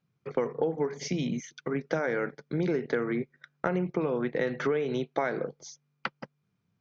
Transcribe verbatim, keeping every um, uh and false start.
for overseas, retired, military, unemployed and trainee pilots.